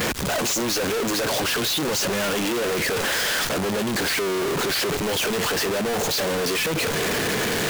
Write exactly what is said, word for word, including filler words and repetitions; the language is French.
bah, vous avez vous accrochez aussi. Moi ça m'est arrivé avec euh, un bon ami que je, que je mentionné précédemment concernant les échecs.